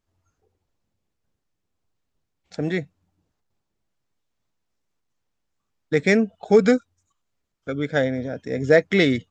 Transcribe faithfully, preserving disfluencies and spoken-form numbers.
समझी? लेकिन खुद कभी खाई नहीं जाती, एग्जैक्टली exactly।